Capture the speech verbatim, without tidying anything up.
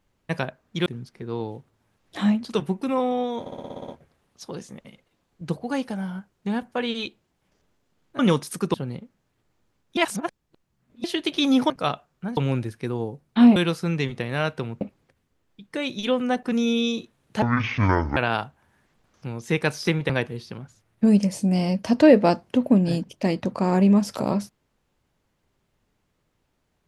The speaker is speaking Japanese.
なんか、いろいろいるんですけど、はい。ちょっと僕の、そうですね。どこがいいかな。でもやっぱり、日本に落ち着くとね。いや、それは最終的に日本か、なんと思うんですけど、はい。いろいろ住んでみたいなって思って、一回いろんな国からその生活してみたいな考えたりしてます。良いですね。例えば、どこはい。に行きたいとかありますか？